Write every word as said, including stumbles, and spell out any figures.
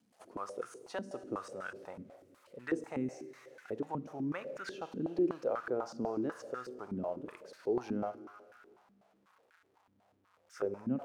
Of course, that's just a personal thing. In this case, I do want to make this shot a little darker, so let's first bring down the exposure. So I'm not